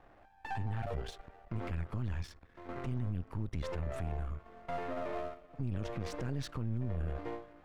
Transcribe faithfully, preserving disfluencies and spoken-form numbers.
Ni nardos, ni caracolas tienen el cutis tan fino, ni los cristales con luna